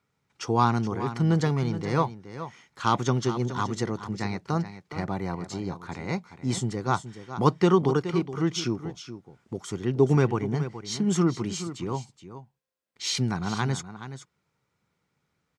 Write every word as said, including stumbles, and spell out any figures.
좋아하는 노래를 듣는 장면인데요. 가부장적인 아버지로 등장했던 대바리 아버지 역할에 이순재가 멋대로 노래 테이프를 지우고 목소리를 녹음해버리는 심술을 부리시지요. 심란한 아내 속